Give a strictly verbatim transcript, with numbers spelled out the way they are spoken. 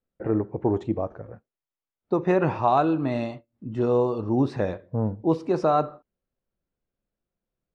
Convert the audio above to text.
Approach کی بات کر رہے ہیں. تو پھر حال میں جو روس ہے اس کے ساتھ